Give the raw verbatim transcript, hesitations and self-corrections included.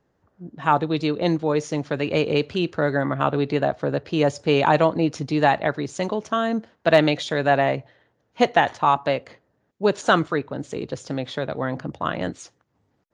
how do we do invoicing for the A A P program, or how do we do that for the P S P? I don't need to do that every single time, but I make sure that I hit that topic with some frequency just to make sure that we're in compliance.